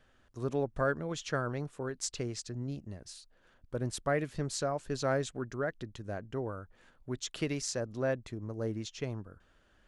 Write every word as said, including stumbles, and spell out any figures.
The little apartment was charming for its taste and neatness, but in spite of himself his eyes were directed to that door, which Kitty said led to Milady's chamber.